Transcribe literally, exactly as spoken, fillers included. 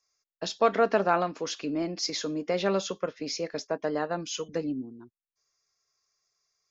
Es pot retardar l'enfosquiment si s'humiteja la superfície que està tallada amb suc de llimona.